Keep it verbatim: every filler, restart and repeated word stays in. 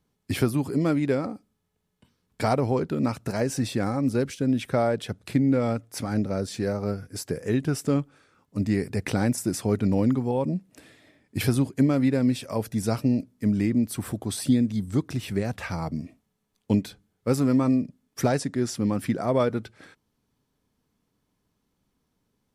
ich versuche immer wieder, gerade heute nach dreißig Jahren Selbstständigkeit, ich habe Kinder, zweiunddreißig Jahre ist der Älteste und die, der Kleinste ist heute neun geworden. Ich versuche immer wieder, mich auf die Sachen im Leben zu fokussieren, die wirklich Wert haben. Und weißt du, wenn man fleißig ist, wenn man viel arbeitet,